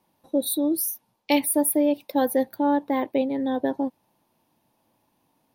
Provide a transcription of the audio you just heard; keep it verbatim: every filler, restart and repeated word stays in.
خصوص احساس یک تازهکار در بین نابغه‌ها